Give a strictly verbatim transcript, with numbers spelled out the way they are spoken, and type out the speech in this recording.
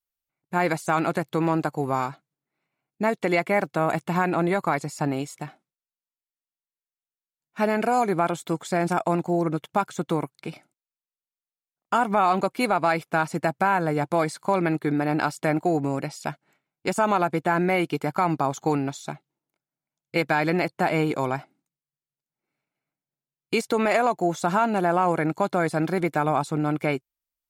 Päivässä on otettu monta kuvaa. Näyttelijä kertoo, että hän on jokaisessa niistä. Hänen roolivarustukseensa on kuulunut paksu turkki. Arvaa, onko kiva vaihtaa sitä päälle ja pois kolmenkymmenen asteen kuumuudessa ja samalla pitää meikit ja kampaus kunnossa. Epäilen, että ei ole. Istumme elokuussa Hannele Laurin kotoisan rivitaloasunnon keittiössä.